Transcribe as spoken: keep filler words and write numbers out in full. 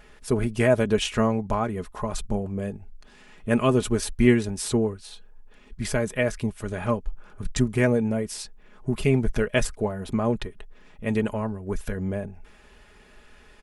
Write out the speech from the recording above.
So he gathered a strong body of crossbowmen, and others with spears and swords, besides asking for the help of two gallant knights who came with their esquires mounted and in armor with their men.